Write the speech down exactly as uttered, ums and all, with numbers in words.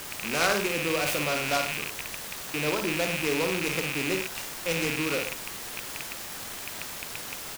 nange e dow asaman latɗo ina waɗi ladde wonge hedde lekki e nge dura